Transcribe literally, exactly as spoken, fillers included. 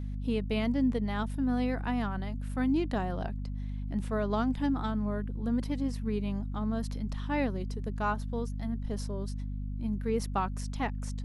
He abandoned the now familiar Ionic for a new dialect, and for a long time onward limited his reading almost entirely to the Gospels and Epistles in Griesbach's text.